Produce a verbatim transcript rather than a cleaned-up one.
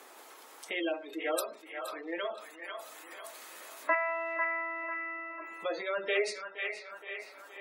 El amplificador, primero, básicamente es